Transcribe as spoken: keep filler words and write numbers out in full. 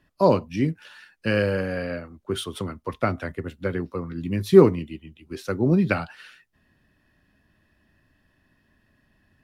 Oggi, eh, questo insomma è importante anche per dare un po' le dimensioni di, di, di questa comunità,